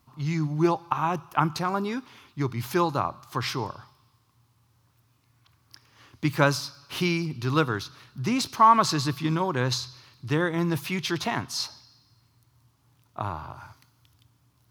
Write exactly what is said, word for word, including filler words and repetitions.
You will, I, I'm telling you, you'll be filled up for sure. Because he delivers. These promises, if you notice, they're in the future tense. Uh,